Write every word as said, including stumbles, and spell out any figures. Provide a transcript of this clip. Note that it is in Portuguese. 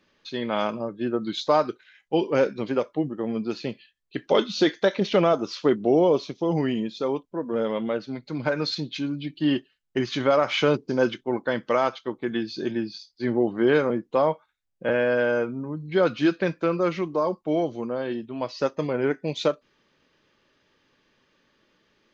assim, na, na vida do Estado, ou é, na vida pública, vamos dizer assim, que pode ser que está questionada se foi boa ou se foi ruim, isso é outro problema, mas muito mais no sentido de que eles tiveram a chance, né, de colocar em prática o que eles, eles desenvolveram e tal, é, no dia a dia tentando ajudar o povo, né, e de uma certa maneira com um certo